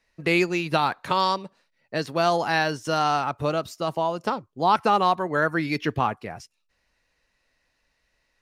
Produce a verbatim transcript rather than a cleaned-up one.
daily dot com, as well as uh, I put up stuff all the time. Locked On Auburn, wherever you get your podcasts.